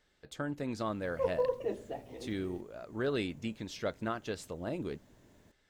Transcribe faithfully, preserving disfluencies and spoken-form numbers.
turn things on their head to uh, really deconstruct not just the language,